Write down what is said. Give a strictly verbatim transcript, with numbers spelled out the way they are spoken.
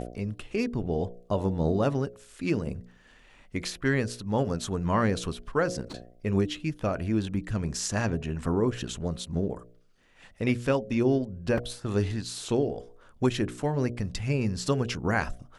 incapable of a malevolent feeling, experienced moments when Marius was present in which he thought he was becoming savage and ferocious once more, and he felt the old depths of his soul, which had formerly contained so much wrath,